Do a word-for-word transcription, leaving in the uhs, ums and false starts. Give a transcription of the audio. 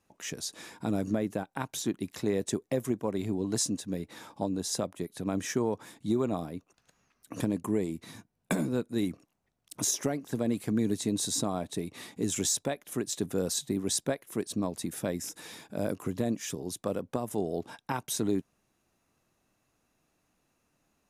And I've made that absolutely clear to everybody who will listen to me on this subject. And I'm sure you and I can agree that the strength of any community and society is respect for its diversity, respect for its multi-faith uh, credentials, but above all, absolute